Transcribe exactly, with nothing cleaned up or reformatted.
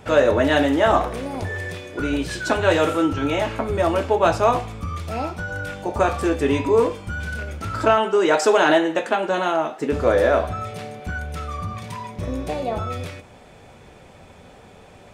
거예요. 왜냐하면요, 네. 우리 시청자 여러분 중에 한 명을 뽑아서 네? 코코아트 드리고 크랑도 약속은 안 했는데 크랑도 하나 드릴 거예요. 근데 여기